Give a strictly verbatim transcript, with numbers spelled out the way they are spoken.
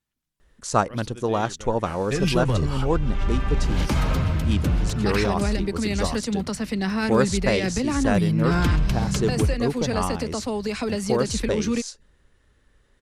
Excitement of the last twelve hours had left him inordinately fatigued. Even his curiosity was exhausted. For a space, he sat inert and passive with open eyes. For a space,